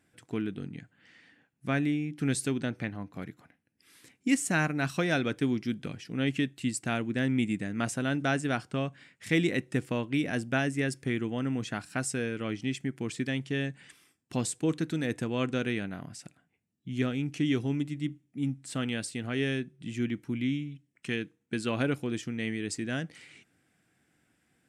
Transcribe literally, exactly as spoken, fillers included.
تو کل دنیا، ولی تونسته بودن پنهان کاری کنن. یه سرنخای البته وجود داشت. اونایی که تیزتر بودن میدیدن. مثلا بعضی وقتا خیلی اتفاقی از بعضی از پیروان مشخص راجنیش میپرسیدن که پاسپورتتون اعتبار داره یا نه مثلا. یا اینکه یهو میدیدی این سانیاسین‌های جولی پولی که به ظاهر خودشون نمیرسیدن